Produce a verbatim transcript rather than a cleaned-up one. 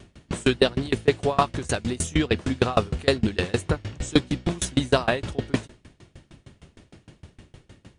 Ce dernier fait croire que sa blessure est plus grave qu'elle ne l'est, ce qui pousse Lisa à être au petit.